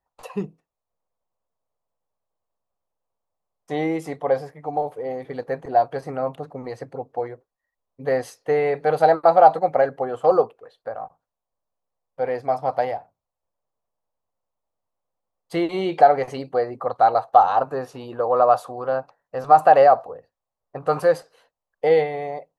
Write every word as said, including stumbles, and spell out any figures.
Sí, sí, por eso es que como eh, filete de tilapia, si no, pues comiese puro pollo. De este, pero sale más barato comprar el pollo solo, pues, pero, pero es más batalla. Sí, claro que sí, pues, y cortar las partes y luego la basura. Es más tarea, pues. Entonces, eh,